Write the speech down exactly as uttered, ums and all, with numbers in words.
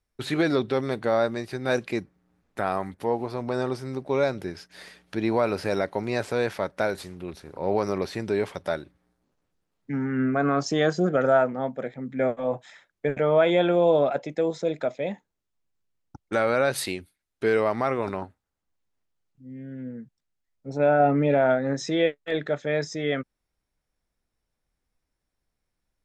Inclusive el doctor me acaba de mencionar que tampoco son buenos los edulcorantes, pero igual, o sea, la comida sabe fatal sin dulce, o bueno, lo siento yo fatal. Mm, bueno, sí, eso es verdad, ¿no? Por ejemplo, pero hay algo, ¿a ti te gusta el café? La verdad sí, pero amargo no. Mm, o sea, mira, en sí el café sí